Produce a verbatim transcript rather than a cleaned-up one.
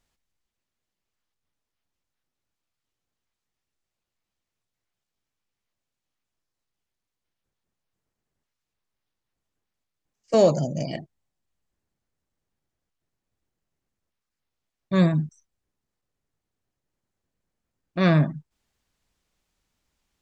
そうだね。うん、うん。